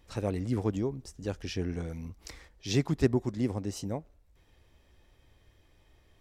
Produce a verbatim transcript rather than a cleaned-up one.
à travers les livres audio, c'est-à-dire que je le, j'écoutais beaucoup de livres en dessinant.